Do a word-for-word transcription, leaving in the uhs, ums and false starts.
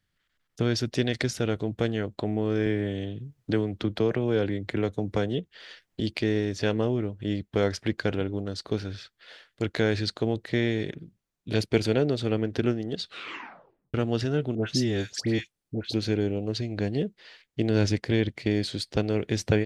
Todo eso tiene que estar acompañado como de, de un tutor o de alguien que lo acompañe y que sea maduro y pueda explicarle algunas cosas. Porque a veces como que las personas, no solamente los niños, entramos en alguna Sí, actividad es que que nuestro cerebro nos engaña y nos hace creer que eso está, nor- está